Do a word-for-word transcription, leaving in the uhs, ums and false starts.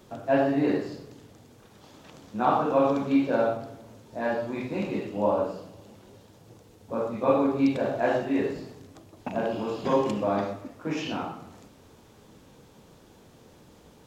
as it is. Not the Bhagavad Gita as we think it was, but the Bhagavad Gita as it is, as it was spoken by Krishna.